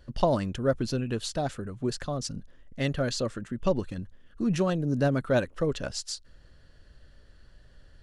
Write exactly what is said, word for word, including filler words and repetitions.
appalling to Representative Stafford of Wisconsin, anti-suffrage Republican, who joined in the Democratic protests.